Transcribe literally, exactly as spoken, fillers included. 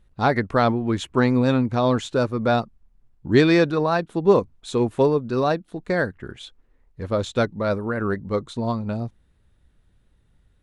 I could probably spring linen collar stuff about really a delightful book, so full of delightful characters, if I stuck by the rhetoric books long enough.